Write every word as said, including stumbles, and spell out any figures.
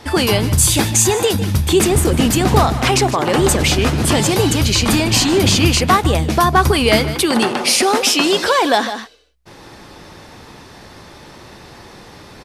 会员抢先订，提前锁定接货，开售保留一小时。抢先订截止时间十一月十日十八点。八八会员祝你双十一快乐！